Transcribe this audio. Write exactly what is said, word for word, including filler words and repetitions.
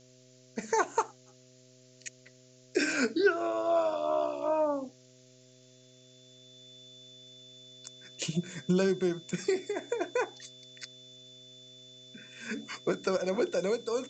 لا بيبت. وانت انا وانت انا وانت قلت